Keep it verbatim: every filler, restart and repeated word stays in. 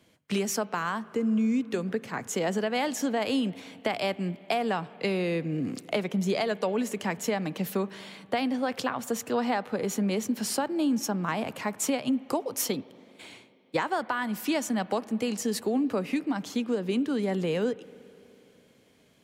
bliver så bare den nye dumpe karakter. Altså der vil altid være en, der er den aller, øh, hvad kan man sige, aller dårligste karakter, man kan få. Der er en, der hedder Claus, der skriver her på sms'en, for sådan en som mig er karakter en god ting. Jeg har været barn i firserne og brugt en del tid i skolen på at hygge mig og kigge ud af vinduet. Jeg lavede